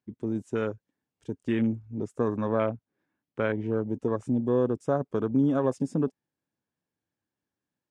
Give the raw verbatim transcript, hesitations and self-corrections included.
pozice předtím dostal znova, takže by to vlastně bylo docela podobné a vlastně jsem do